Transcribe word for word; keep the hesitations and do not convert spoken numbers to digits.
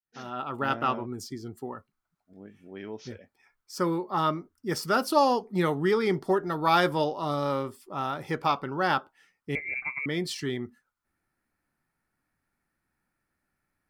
uh, a rap uh, album in season four. We, we will see. Yeah. So, um, yeah, so that's all, you know, really important arrival of uh, hip hop and rap in mainstream.